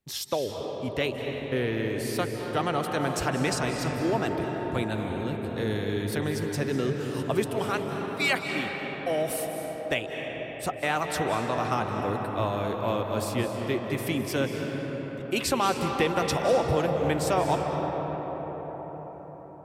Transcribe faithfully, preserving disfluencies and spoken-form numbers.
står i dag, øh, så gør man også, at man tager det med sig ind, så bruger man det på en eller anden måde. Ikke? Øh, så kan man ligesom tage det med. Og hvis du har en virkelig off-dag, så er der to andre, der har din ryg og, og, og siger, det, det er fint. Så ikke så meget de dem, der tager over på det, men så op